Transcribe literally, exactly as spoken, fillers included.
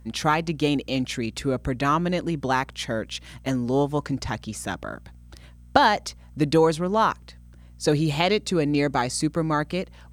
and tried to gain entry to a predominantly black church in Louisville, Kentucky suburb. But the doors were locked, so he headed to a nearby supermarket